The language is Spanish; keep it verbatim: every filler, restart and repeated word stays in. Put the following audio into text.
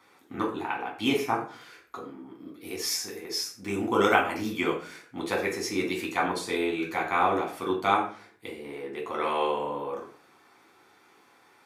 ¿no? La, la pieza com- es, es de un color amarillo. Muchas veces identificamos el cacao, la fruta, eh, de color